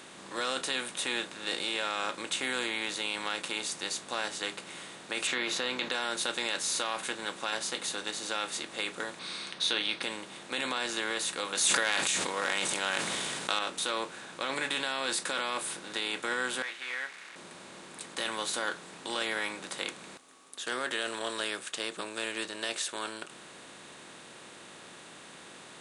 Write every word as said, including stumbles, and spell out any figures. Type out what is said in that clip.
relative to the uh, material you're using, in my case this plastic, make sure you're setting it down on something that's softer than the plastic. So this is obviously paper, so you can minimize the risk of a scratch or anything on it. Uh, so what I'm going to do now is cut off the burrs right here, then we'll start layering the tape. So I've already done one layer of tape. I'm going to do the next one.